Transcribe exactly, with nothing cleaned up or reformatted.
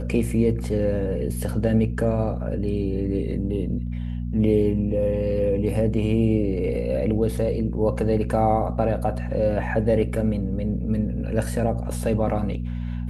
كيفية آه، استخدامك ل- ل- ل- لهذه الوسائل، وكذلك طريقة آه، حذرك من من من الاختراق السيبراني.